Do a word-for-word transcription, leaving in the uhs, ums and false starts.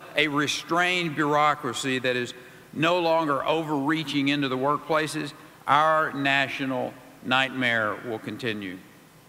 a restrained bureaucracy that is no longer overreaching into the workplaces, our national nightmare will continue.